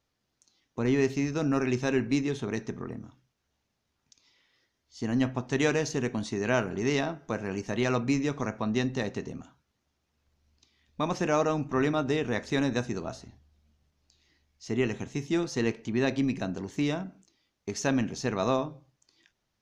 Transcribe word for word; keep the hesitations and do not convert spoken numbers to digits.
Por ello he decidido no realizar el vídeo sobre este problema. Si en años posteriores se reconsiderara la idea, pues realizaría los vídeos correspondientes a este tema. Vamos a hacer ahora un problema de reacciones de ácido-base. Sería el ejercicio Selectividad Química Andalucía, examen reserva dos,